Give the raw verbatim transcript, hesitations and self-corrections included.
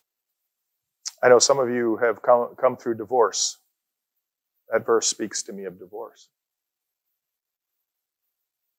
I know some of you have come, come through divorce. That verse speaks to me of divorce.